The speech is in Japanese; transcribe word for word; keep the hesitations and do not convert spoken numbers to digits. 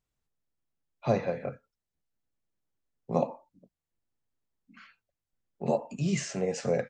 はいはいはい。うわ、うわ、いいっすね、それ。